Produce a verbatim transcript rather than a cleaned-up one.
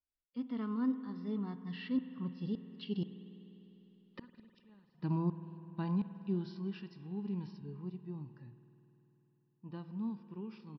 Это роман о взаимоотношениях матери и дочерей. Так ли часто можно понять и услышать вовремя своего ребенка? Давно в прошлом